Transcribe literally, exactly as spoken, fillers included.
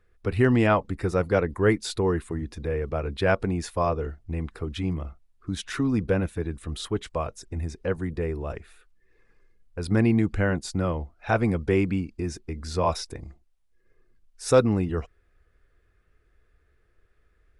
But hear me out, because I've got a great story for you today about a Japanese father named Kojima, who's truly benefited from SwitchBots in his everyday life. As many new parents know, having a baby is exhausting. Suddenly, you're